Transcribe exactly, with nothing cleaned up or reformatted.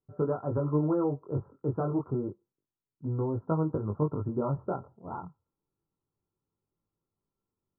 Esto ya es algo nuevo, es, es algo que no estaba entre nosotros y ya va a estar. Wow.